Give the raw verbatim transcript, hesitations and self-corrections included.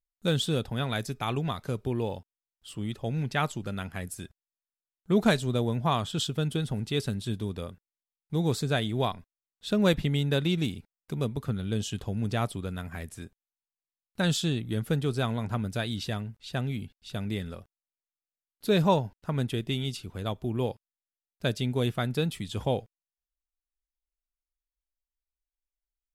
认识了同样来自达鲁马克部落，属于头目家族的男孩子。卢凯族的文化是十分遵从阶层制度的，如果是在以往，身为平民的 Lily 根本不可能认识头目家族的男孩子。但是缘分就这样让他们在异乡相遇相恋了。最后他们决定一起回到部落，在经过一番争取之后，